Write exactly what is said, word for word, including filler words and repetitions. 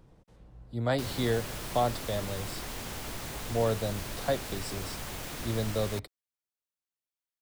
You might hear font families more than typefaces, even though they